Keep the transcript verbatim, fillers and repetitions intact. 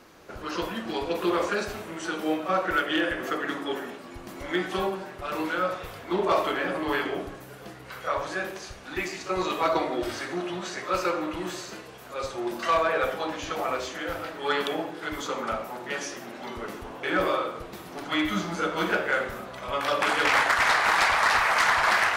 Aujourd'hui, pour Oktoberfest, nous ne célébrons pas que la bière et le fabuleux produit. Nous mettons à l'honneur nos partenaires, nos héros, car vous êtes l'existence de Brackenbourg. C'est vous tous, c'est grâce à vous tous, grâce au travail, à la production, à la sueur, aux héros, que nous sommes là. Donc merci beaucoup. D'ailleurs, vous pourriez tous vous applaudir quand même, avant de m'applaudir.